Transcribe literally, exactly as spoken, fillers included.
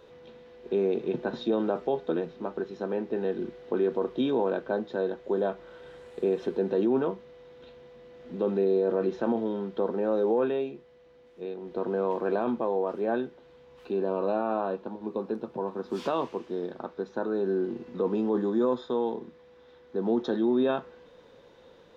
eh, estación de Apóstoles, más precisamente en el polideportivo o la cancha de la escuela eh, setenta y uno, donde realizamos un torneo de vóley, eh, un torneo relámpago barrial, que la verdad estamos muy contentos por los resultados, porque a pesar del domingo lluvioso, de mucha lluvia,